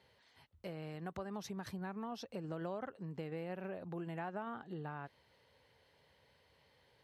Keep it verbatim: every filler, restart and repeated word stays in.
Eh, no podemos imaginarnos el dolor de ver vulnerada la